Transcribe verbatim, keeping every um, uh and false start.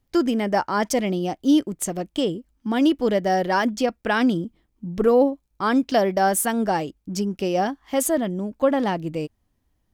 ಹತ್ತು ದಿನದ ಆಚರಣೆಯ ಈ ಉತ್ಸವಕ್ಕೆ ಮಣಿಪುರದ ರಾಜ್ಯ ಪ್ರಾಣಿ ಬ್ರೋ ಆಂಟ್ಲರ್ಡ ಸಂಗಾಯ್ ಜಿಂಕೆಯ ಹೆಸರನ್ನು ಕೊಡಲಾಗಿದೆ.